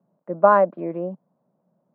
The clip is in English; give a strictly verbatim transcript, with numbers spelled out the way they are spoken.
Goodbye, beauty.